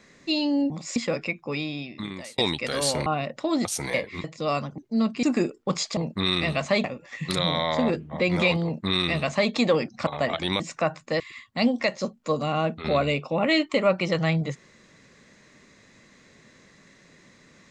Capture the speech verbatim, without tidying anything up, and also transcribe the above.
近選手は結構いいみたいですけど、うん、そうみたいですね。はい、当時ってやつはなんかすぐ落ちちゃう、うん、なんか再起動すぐ電源、うん、なんか再起動買ったり使ってて、なんかちょっとな壊れ、うん、壊れてるわけじゃないんです。